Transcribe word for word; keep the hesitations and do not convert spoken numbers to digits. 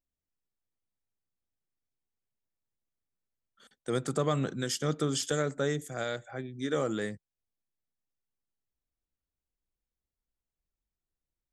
طب انت طبعا مش ناوي تشتغل طيب في ح- في حاجه جديده ولا ايه؟